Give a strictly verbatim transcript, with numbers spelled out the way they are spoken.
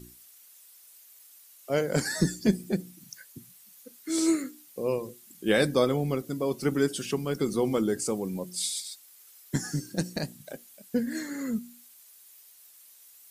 أيوة. اه يعدوا عليهم هما الاثنين بقى، وتريبل اتش وشون مايكلز هما اللي يكسبوا الماتش.